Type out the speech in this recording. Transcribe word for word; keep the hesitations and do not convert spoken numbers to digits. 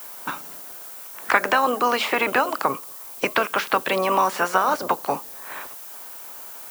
Когда он был еще ребенком и только что принимался за азбуку,